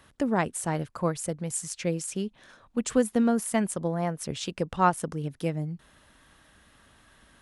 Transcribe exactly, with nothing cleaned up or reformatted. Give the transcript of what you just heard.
"The right side, of course," said Missus Tracy, which was the most sensible answer she could possibly have given.